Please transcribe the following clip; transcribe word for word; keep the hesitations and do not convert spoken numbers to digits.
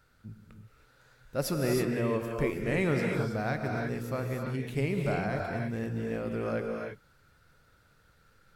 That's when they didn't know if Peyton Manning was going to come back, and then they fucking, he came back, and then, you know, they're like,